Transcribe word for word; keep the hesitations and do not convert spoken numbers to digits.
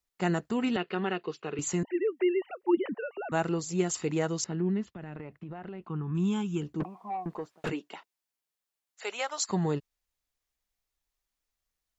Canatur y la Cámara Costarricense de Hoteles apoyan trasladar los días feriados a lunes para reactivar la economía y el turismo en Costa Rica. Feriados como el